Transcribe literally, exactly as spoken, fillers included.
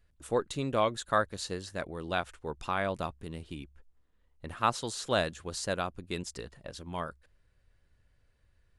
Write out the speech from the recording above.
The fourteen dogs' carcasses that were left were piled up in a heap, and Hassel's sledge was set up against it as a mark.